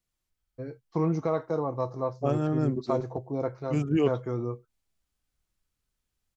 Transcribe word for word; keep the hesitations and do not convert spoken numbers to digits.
E, turuncu karakter vardı hatırlarsın böyle Aynen aynen, tüylüydü. böyle Sadece koklayarak falan gözü şey yok. yapıyordu.